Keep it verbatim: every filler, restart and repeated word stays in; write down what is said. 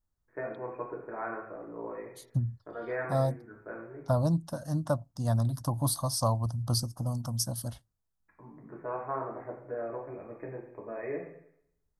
كفاية أكون شاطر في العالم، فاللي هو إيه، أنا جاي أعمل آه إيه، فاهمني؟ طب انت انت بت- يعني ليك طقوس خاصة او بتتبسط كده وانت مسافر؟ بصراحة أنا بحب أروح الأماكن الطبيعية،